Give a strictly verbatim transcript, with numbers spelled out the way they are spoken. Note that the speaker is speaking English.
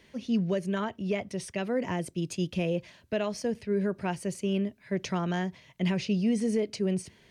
He was not yet discovered as B T K, but also through her processing her trauma and how she uses it to inspire